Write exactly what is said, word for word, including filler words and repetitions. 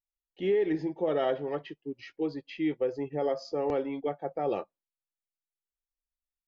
que eles encorajam atitudes positivas em relação à língua catalã